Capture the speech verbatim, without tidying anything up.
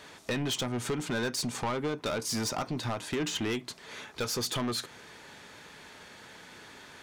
Ende Staffel fünf in der letzten Folge, als dieses Attentat fehlschlägt, dass das Thomas